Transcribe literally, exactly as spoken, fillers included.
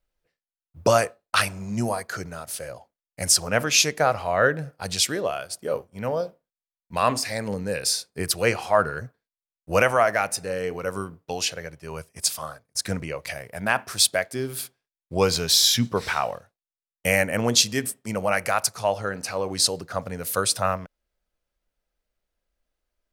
but I knew I could not fail. And so whenever shit got hard, I just realized, yo, you know what? Mom's handling this. It's way harder. Whatever I got today, whatever bullshit I got to deal with, it's fine. It's going to be okay. And that perspective was a superpower. And, and when she did, you know, when I got to call her and tell her we sold the company the first time,